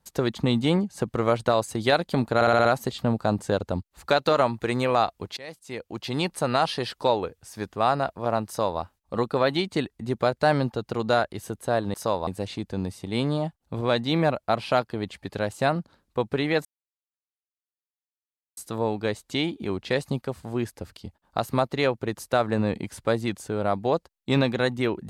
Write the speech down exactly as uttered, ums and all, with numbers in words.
Выставочный день сопровождался ярким красочным концертом, в котором приняла участие ученица нашей школы Светлана Воронцова, руководитель Департамента труда и социальной защиты населения Владимир Аршакович Петросян поприветствовал гостей и участников выставки, осмотрел представленную экспозицию работ и наградил